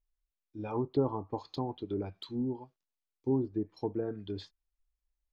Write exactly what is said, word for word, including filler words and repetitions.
La hauteur importante de la tour pose des problèmes de style.